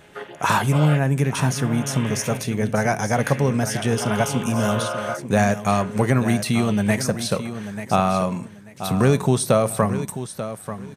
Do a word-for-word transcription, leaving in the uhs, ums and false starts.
Ah, you know what? I didn't get a chance to read some of the stuff to you guys, but I got I got a couple of messages and I got some emails that uh, we're gonna read to you in the next episode. Um, some really cool stuff from